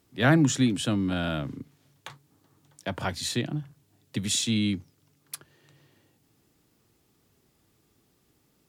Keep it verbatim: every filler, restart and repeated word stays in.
Jeg er en muslim, som øh, er praktiserende. Det vil sige,